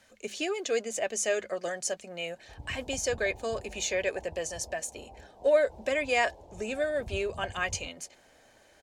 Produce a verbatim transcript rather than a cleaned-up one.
If you enjoyed this episode or learned something new, I'd be so grateful if you shared it with a business bestie. Or better yet, leave a review on iTunes.